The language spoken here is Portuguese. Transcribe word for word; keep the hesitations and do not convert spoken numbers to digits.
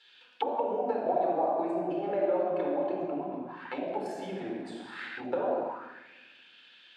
Todo mundo é bom em alguma coisa, ninguém é melhor do que o outro em tudo. É impossível isso. Então,